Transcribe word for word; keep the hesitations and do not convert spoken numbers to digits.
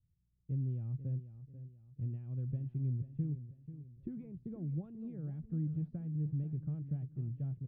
in the offense, and now they're benching him with two two games to go, one year after he just signed this mega contract, and Josh